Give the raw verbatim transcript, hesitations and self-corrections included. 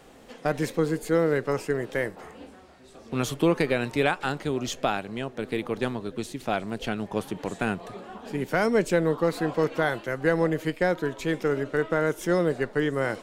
a disposizione nei prossimi tempi. Una struttura che garantirà anche un risparmio, perché ricordiamo che questi farmaci hanno un costo importante. Sì, i farmaci hanno un costo importante. Abbiamo unificato il centro di preparazione che prima